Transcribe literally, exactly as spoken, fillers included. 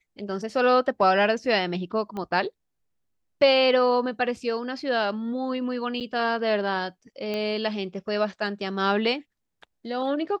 Entonces solo te puedo hablar de Ciudad de México como tal, pero me pareció una ciudad muy, muy bonita, de verdad. Eh, la gente fue bastante amable. Lo único